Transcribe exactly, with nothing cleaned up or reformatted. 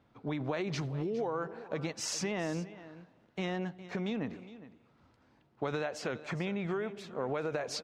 We wage war against sin in community. Whether that's a community group or whether that's